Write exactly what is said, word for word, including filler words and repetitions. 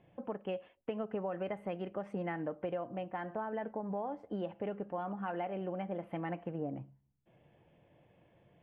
porque tengo que volver a seguir cocinando, pero me encantó hablar con vos y espero que podamos hablar el lunes de la semana que viene.